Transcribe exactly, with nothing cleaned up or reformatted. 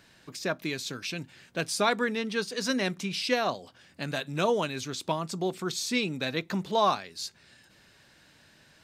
Accept the assertion that CyberNinjas is an empty shell and that no one is responsible for seeing that it complies.